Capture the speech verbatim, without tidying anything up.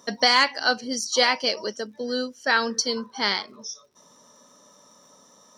the back of his jacket with a blue fountain pen.